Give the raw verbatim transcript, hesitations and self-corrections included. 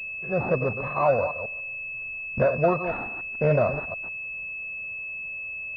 of the power that works in us